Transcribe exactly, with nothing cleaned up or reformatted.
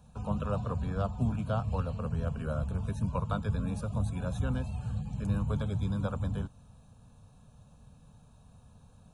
contra la propiedad pública o la propiedad privada. Creo que es importante tener esas consideraciones, teniendo en cuenta que tienen de repente